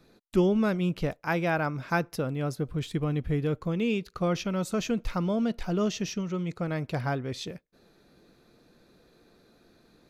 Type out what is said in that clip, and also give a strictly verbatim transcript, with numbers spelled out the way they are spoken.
دومم این که اگرم حتی نیاز به پشتیبانی پیدا کنید، کارشناساشون تمام تلاششون رو میکنن که حل بشه.